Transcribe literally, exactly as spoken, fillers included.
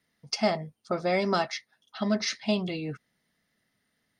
ten. For very much. How much pain do you feel?